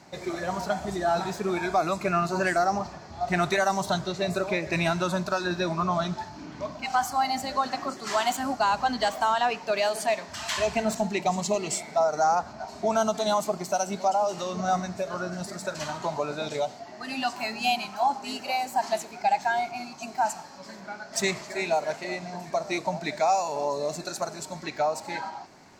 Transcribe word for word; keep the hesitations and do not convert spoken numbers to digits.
Que tuviéramos tranquilidad al distribuir el balón, que no nos aceleráramos, que no tiráramos tanto centro, que tenían dos centrales de uno noventa. ¿Qué pasó en ese gol de Cortuluá, en esa jugada cuando ya estaba la victoria dos cero? Creo que nos complicamos solos, la verdad. Una, no teníamos por qué estar así parados. Dos, nuevamente errores nuestros terminan con goles del rival. Bueno, y lo que viene, ¿no? Tigres a clasificar acá en, en casa. Sí, sí, la verdad que viene un partido complicado, o dos o tres partidos complicados que,